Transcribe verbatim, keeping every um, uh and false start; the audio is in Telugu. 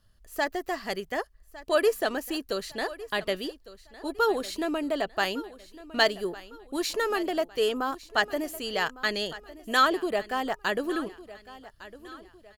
సతత హరిత, పొడి సమశీతోష్ణ అటవీ, ఉప ఉష్ణమండల పైన్ మరియు ఉష్ణమండల తేమ పతనశీల అనే నాలుగు రకాల అడవులు.